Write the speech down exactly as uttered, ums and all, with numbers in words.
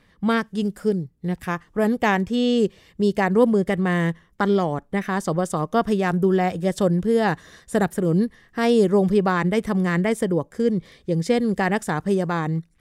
มากยิ่งขึ้นนะคะเพราะฉะนั้นการที่มีการร่วมมือกันมาตลอดนะคะสบสก็พยายามดูแลเอกชนเพื่อสนับสนุนให้โรงพยาบาลได้ทำงานได้สะดวกขึ้นอย่างเช่นการรักษาพยาบาล